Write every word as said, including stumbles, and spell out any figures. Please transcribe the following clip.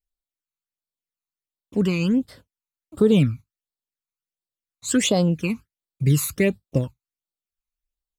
puding, プリン、 sušenky, bisketto,